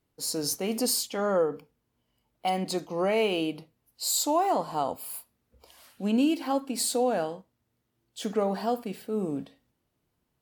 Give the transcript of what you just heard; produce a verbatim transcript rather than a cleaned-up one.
They disturb and degrade soil health. We need healthy soil to grow healthy food.